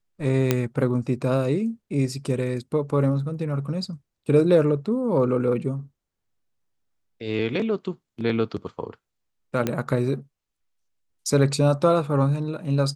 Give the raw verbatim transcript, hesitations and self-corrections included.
eh, preguntita ahí y si quieres po- podremos continuar con eso. ¿Quieres leerlo tú o lo leo yo? Eh, léelo tú, léelo tú, por favor. Dale, acá dice, selecciona todas las formas en, la- en las